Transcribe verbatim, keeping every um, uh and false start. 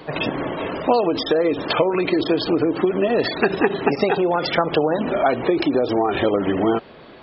Well, I would say it's totally consistent with who Putin is. You think he wants Trump to win? I think he doesn't want Hillary to win.